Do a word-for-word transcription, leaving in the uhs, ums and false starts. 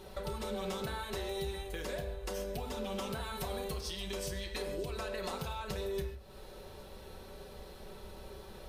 no no no nanny. Oh no no no nanny. For me touching the street, the whole of them a call me.